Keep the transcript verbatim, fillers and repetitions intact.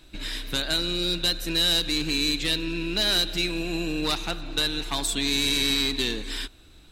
فأنبتنا به جنات وحب الحصيد